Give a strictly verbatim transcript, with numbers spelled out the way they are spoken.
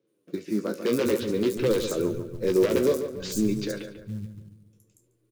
Participación del exministro de Salud, Eduardo Schnitzler.